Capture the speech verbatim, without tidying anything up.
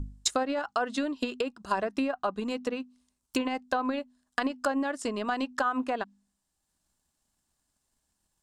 ऐश्वर्या अर्जुन ही एक भारतीय अभिनेत्री. तिणें तमिळ आनी कन्नड सिनेमांनी काम केलां.